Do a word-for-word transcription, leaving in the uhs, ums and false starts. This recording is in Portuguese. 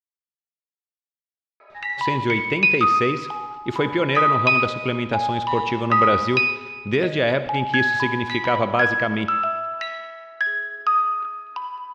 mil novecentos e oitenta e seis e foi pioneira no ramo da suplementação esportiva no Brasil, desde a época em que isso significava basicamente